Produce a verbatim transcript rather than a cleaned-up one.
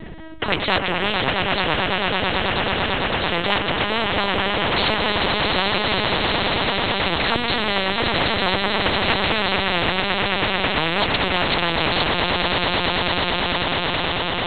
points out the window. So that and come to know the best are not without foundation.